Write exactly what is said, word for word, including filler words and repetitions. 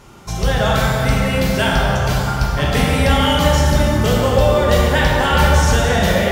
Let our feelings out and be honest with the Lord and have